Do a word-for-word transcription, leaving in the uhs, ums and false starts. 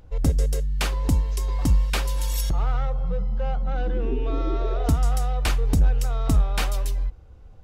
आपका अरमान